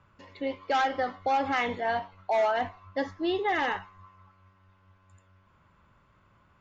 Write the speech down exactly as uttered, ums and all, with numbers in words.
between guarding the ball handler or the screener.